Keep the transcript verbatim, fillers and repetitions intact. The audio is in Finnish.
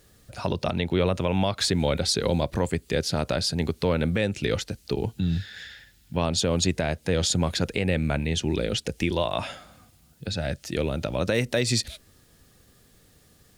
halutaan niin kuin jollain tavalla maksimoida se oma profitti, että saataisiin niin kuin toinen Bentley ostettua, mm. vaan se on sitä, että jos sä maksat enemmän, niin sulle ei ole sitä tilaa ja sä et jollain tavalla. Tai, tai siis